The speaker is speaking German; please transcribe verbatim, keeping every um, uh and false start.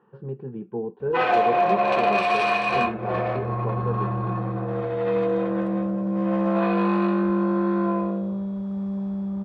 Mittel wie Boote oder Fluggeräte unterwegs.